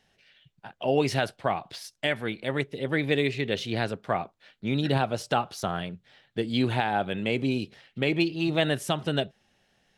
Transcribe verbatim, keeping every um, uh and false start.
always has props. Every every every video she does, she has a prop. You need to have a stop sign that you have, and maybe maybe even it's something that